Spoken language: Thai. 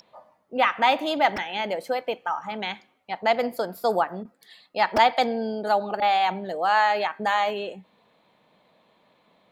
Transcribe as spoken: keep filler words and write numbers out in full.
อยากได้ที่แบบไหนอ่ะเดี๋ยวช่วยติดต่อให้ไหมอยากได้เป็นสวนสวนอยากได้เป็นโรงแรมหรือว่าอยากได้